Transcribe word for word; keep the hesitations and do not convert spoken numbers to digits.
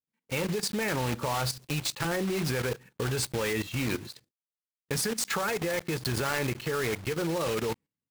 and dismantling costs each time the exhibit or display is used. And since TriDeck is designed to carry a given load